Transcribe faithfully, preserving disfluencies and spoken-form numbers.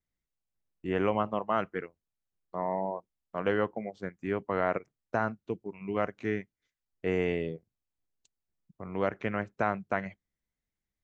y es lo más normal, pero no, no le veo como sentido pagar tanto por un lugar que, eh, por un lugar que no es tan, tan